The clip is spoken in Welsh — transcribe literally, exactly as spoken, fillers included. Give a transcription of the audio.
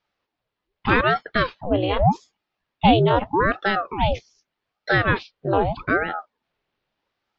Gareth ap Williams, Einar Morgan Rees, Gareth Lloyd,